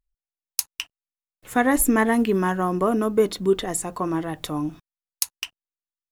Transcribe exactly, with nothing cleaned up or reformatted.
Faras ma rangi ma rombo nobet but asako maratong'.